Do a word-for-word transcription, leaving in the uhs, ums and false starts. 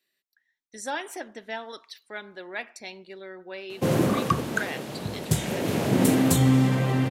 Designs have developed from the rectangular wave three-fret to interconnect.